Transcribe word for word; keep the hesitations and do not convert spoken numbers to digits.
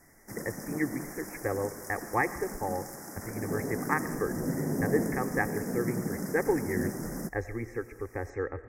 a senior research fellow at Wycliffe Hall at the University of Oxford. Now this comes after serving for several years as a research professor of